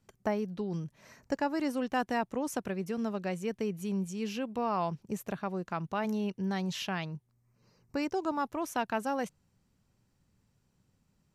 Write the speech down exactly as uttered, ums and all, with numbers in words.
Тайдун. Таковы результаты опроса, проведенного газетой Динди Жибао и страховой компанией Наньшань. По итогам опроса оказалось,